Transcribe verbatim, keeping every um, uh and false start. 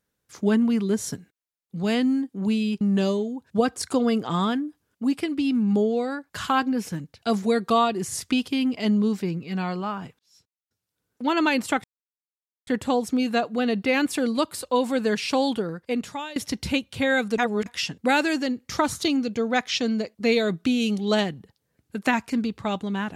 When we listen, when we know what's going on, we can be more cognizant of where God is speaking and moving in our lives. One of my instructors told me that when a dancer looks over their shoulder and tries to take care of the direction, rather than trusting the direction that they are being led, that that can be problematic.